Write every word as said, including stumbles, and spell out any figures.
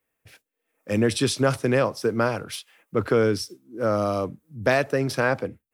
And there's just nothing else that matters because uh, bad things happen.